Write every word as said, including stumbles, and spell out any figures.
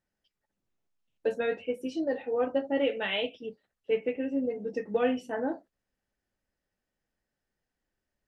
بس ما بتحسيش ان الحوار ده فارق معاكي في فكرة انك بتكبري سنة؟